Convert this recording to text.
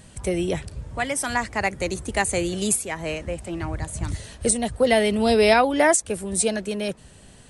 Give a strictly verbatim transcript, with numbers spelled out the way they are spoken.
este día. ¿Cuáles son las características edilicias de, de esta inauguración? Es una escuela de nueve aulas que funciona, tiene